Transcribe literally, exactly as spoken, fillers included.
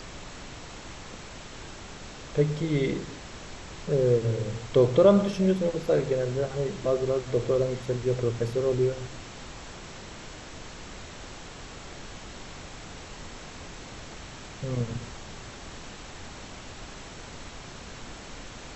Peki e, doktora mı düşünüyorsun yoksa genelde hani bazıları doktoradan yükseliyor, profesör oluyor. Hmm.